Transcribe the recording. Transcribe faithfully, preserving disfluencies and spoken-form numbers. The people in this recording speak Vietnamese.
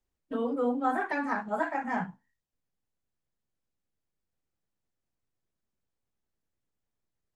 Đúng đúng, nó rất căng thẳng, nó rất căng thẳng.